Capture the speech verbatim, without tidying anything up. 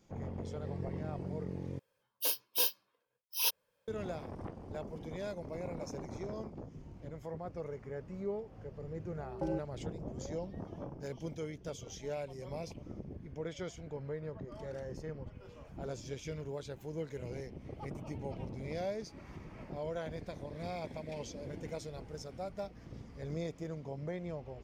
que son acompañadas por... Tuvieron la, la oportunidad de acompañar a la selección en un formato recreativo que permite una, una mayor inclusión desde el punto de vista social y demás, y por ello es un convenio que, que agradecemos a la Asociación Uruguaya de Fútbol que nos dé este tipo de oportunidades. Ahora en esta jornada estamos, en este caso en la empresa Tata, el M I E S tiene un convenio con